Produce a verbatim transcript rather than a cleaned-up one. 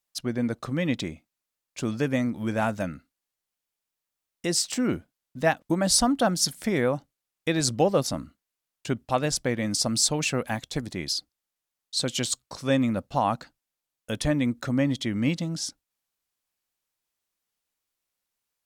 within the community to living without them. It's true that we may sometimes feel it is bothersome to participate in some social activities, such as cleaning the park, attending community meetings.